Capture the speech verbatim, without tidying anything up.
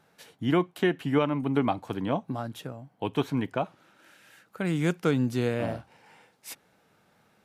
이렇게 비교하는 분들 많거든요. 많죠. 어떻습니까? 그래 이것도 이제 네.